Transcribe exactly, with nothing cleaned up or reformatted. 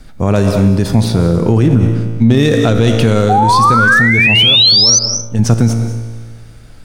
Voilà, ils ont une défense euh, horrible, mais avec euh, le système avec cinq défenseurs, tu vois, il y a une certaine